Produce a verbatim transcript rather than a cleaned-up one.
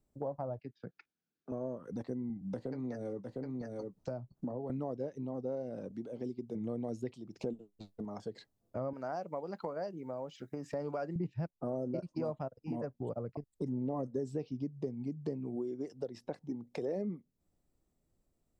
واقف على كتفك. اه ده كان ده كان ده كان بتاع. ما هو النوع ده النوع ده بيبقى غالي جدا، اللي هو النوع الذكي اللي بيتكلم على فكره. اه ما انا عارف، ما بقول لك هو غالي، ما هوش رخيص يعني، وبعدين بيفهم اه لا ايه يقف على ايدك وعلى كتفك. النوع ده ذكي جدا جدا وبيقدر يستخدم الكلام